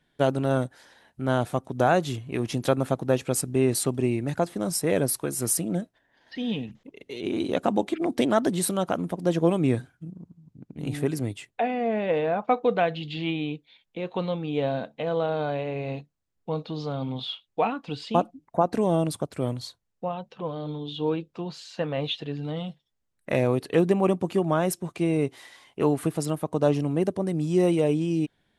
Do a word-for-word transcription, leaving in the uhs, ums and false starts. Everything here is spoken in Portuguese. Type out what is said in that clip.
entrado na, na faculdade, eu tinha entrado na faculdade para saber sobre mercado financeiro, as coisas assim, né? Sim. E acabou que não tem nada disso na, ca- na faculdade de economia, Hum, infelizmente. É, a faculdade de economia, ela é quantos anos? Quatro, Quatro, cinco? quatro anos, quatro anos. Quatro anos, oito semestres, né? É, eu, eu demorei um pouquinho mais porque eu fui fazendo a faculdade no meio da pandemia e aí